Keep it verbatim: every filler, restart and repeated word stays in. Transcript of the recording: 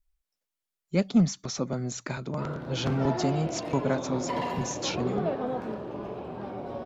"Jakim sposobem zgadła, że młodzieniec powracał z ochmistrzynią?"